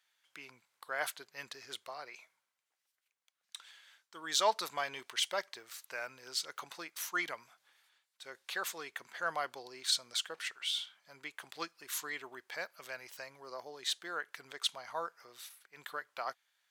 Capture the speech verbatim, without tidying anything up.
being grafted into his body. The result of my new perspective, then, is a complete freedom to carefully compare my beliefs and the Scriptures, and be completely free to repent of anything where the Holy Spirit convicts my heart of incorrect doctrine